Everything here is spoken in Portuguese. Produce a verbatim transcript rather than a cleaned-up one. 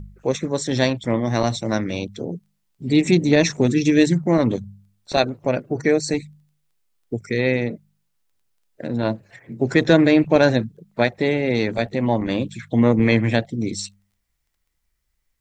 Depois que você já entrou no relacionamento, dividir as coisas de vez em quando, sabe? Por- Porque eu sei, porque, exato. Porque também, por exemplo, vai ter, vai ter momentos, como eu mesmo já te disse.